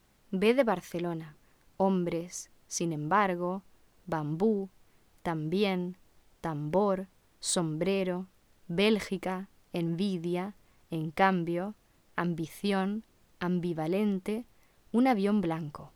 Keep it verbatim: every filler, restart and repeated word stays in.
B de Barcelona, hombres, sin embargo, bambú, también, tambor, sombrero, Bélgica, envidia, en cambio, ambición, ambivalente, un avión blanco.